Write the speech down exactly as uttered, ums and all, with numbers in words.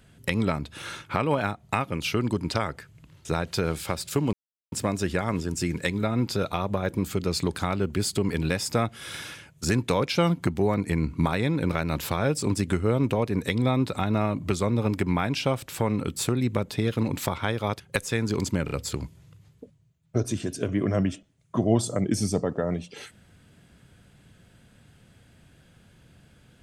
England. Hallo Herr Ahrens, schönen guten Tag. Seit äh, fast fünfundzwanzig Jahren sind Sie in England, äh, arbeiten für das lokale Bistum in Leicester, sind Deutscher, geboren in Mayen in Rheinland-Pfalz, und Sie gehören dort in England einer besonderen Gemeinschaft von Zölibatären und Verheirateten. Erzählen Sie uns mehr dazu. Hört sich jetzt irgendwie unheimlich groß an, ist es aber gar nicht.